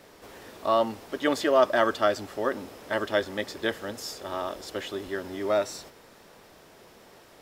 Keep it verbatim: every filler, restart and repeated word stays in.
Um, but you don't see a lot of advertising for it, and advertising makes a difference, uh, especially here in the U S